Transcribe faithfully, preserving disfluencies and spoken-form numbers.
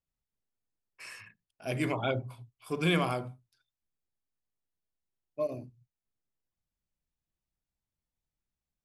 اجي معاكم، خدوني معاكم. اه.